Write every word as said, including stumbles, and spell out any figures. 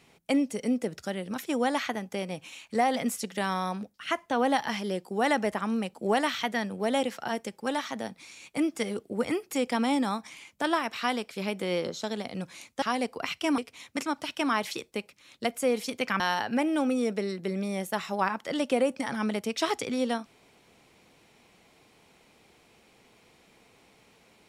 انت انت بتقرر، ما في ولا حدا تاني، لا الانستغرام حتى ولا اهلك ولا بيت عمك ولا حدا ولا رفقاتك ولا حدا. انت وانت كمان طلع بحالك في هيدا شغله، انه حالك واحكي معك مثل ما بتحكي مع رفيقتك. لا تصير رفيقتك عم منه مية بالمية صح وعم بتقول لك يا ريتني انا عملت هيك، شو حتقولي لها؟